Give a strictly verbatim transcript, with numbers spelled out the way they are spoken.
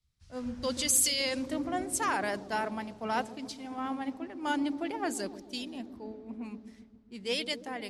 Tot ce se întâmplă în țară, dar manipulat când cineva manipulează cu tine, cu ideile tale,